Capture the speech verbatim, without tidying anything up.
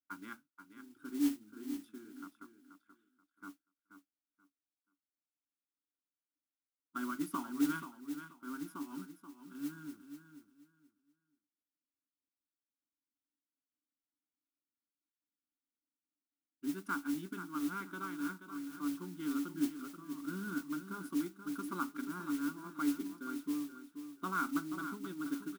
อันเนี้ยอันเนี้ยเคยได้ยินเคยได้ยินชื่อครับครับครับครับครับครับไปวันที่สองดีไหมไปวันที่สองเออหรือจะจัดอันนี้เป็นวันแรกก็ได้นะตอนช่วงเย็นแล้วก็ดึกแล้วก็เออมันก็สวิตมันก็สลับกันได้นะเพราะว่าไปถึงจะช่วงตลาดมันมันช่วงเย็นมันจะคึก